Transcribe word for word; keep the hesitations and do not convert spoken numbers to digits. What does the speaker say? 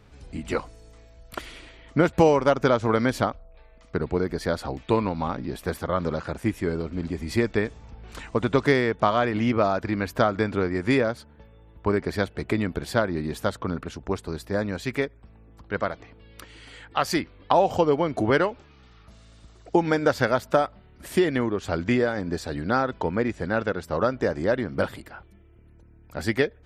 y yo. No es por darte la sobremesa, pero puede que seas autónoma y estés cerrando el ejercicio de dos mil diecisiete, o te toque pagar el I V A trimestral dentro de diez días, puede que seas pequeño empresario y estás con el presupuesto de este año, así que prepárate. Así, a ojo de buen cubero, un Menda se gasta cien euros al día en desayunar, comer y cenar de restaurante a diario en Bélgica. Así que